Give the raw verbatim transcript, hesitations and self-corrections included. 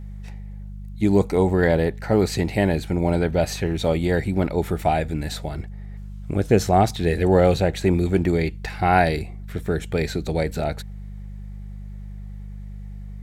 you look over at it, Carlos Santana has been one of their best hitters all year. He went oh for five in this one. And with this loss today, the Royals actually move into a tie for first place with the White Sox.